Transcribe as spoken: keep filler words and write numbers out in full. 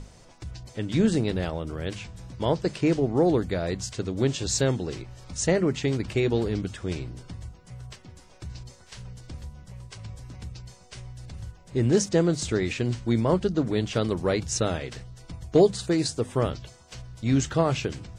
And using an Allen wrench, mount the cable roller guides to the winch assembly, sandwiching the cable in between. In this demonstration, we mounted the winch on the right side. Bolts face the front. Use caution.